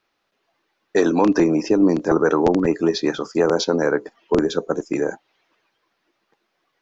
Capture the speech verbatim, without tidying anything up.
El monte inicialmente albergó una iglesia asociada a San Erc, hoy desaparecida.